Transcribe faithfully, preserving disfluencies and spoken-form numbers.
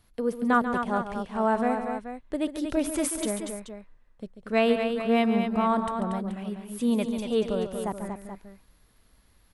It was not the Kelpie, however, but the keeper's sister, the great, grim, gaunt woman I had seen at table at supper.